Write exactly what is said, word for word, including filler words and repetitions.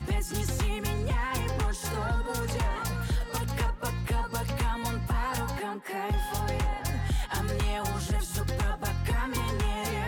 Разнеси меня, и вот что будет. Пока, пока, пока он по рукам кайфует, а мне уже все по бокам, я не